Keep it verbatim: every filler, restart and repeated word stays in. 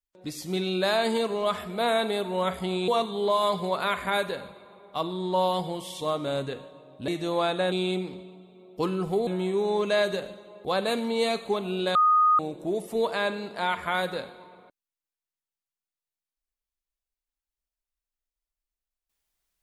بسم الله الرحمن الرحيم. والله أحد الله الصمد لم يلد ولم يولد قل هو لم يولد ولم يكن له كفوا أحد.